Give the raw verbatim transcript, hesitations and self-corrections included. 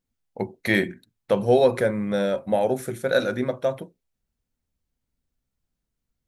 اوكي. طب هو كان آه، معروف في الفرقة القديمة بتاعته؟